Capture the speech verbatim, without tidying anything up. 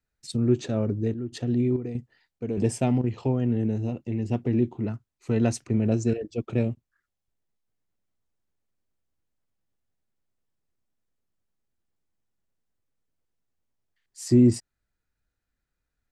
es un luchador de lucha libre, pero él estaba muy joven en esa, en esa película. Fue de las primeras de él, yo creo. Sí, sí,